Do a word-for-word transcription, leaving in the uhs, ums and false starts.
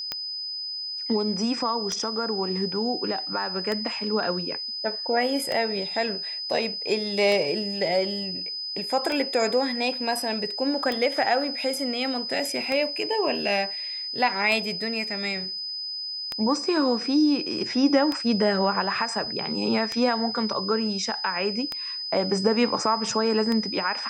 ونظيفة، والشجر والهدوء، لا بقى بجد حلوة قوي يعني. طب كويس قوي، حلو. طيب ال ال ال الفترة اللي بتقعدوها هناك مثلا بتكون مكلفة قوي بحيث ان هي منطقة سياحية وكده، ولا لا عادي الدنيا تمام؟ بصي، هو في في ده وفي ده، هو على حسب يعني. هي فيها ممكن تأجري شقة عادي، آه، بس ده بيبقى صعب شوية، لازم تبقي عارفة